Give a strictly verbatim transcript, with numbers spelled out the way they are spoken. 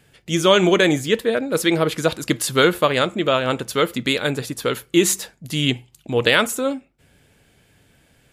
Die sollen modernisiert werden. Deswegen habe ich gesagt, es gibt zwölf Varianten. Die Variante zwölf, die B sechs eins eins zwei, ist die modernste.